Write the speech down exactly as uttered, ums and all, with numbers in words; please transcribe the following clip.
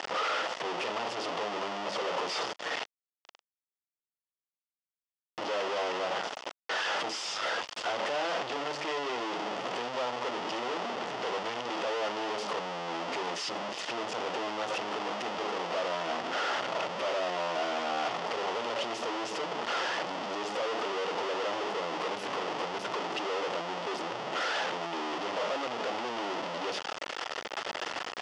eh, quemarse, supongo, no una sola cosa. Ya, ya, ya. Pues acá yo no es que tenga un colectivo, pero me han invitado amigos con que sí piensan que tienen más tiempo, más tiempo como para, para promover la fiesta y esto, y he estado colaborando con, con, este, con, con este colectivo ahora también, pues, ¿no? Y, y empapándome también y, y eso.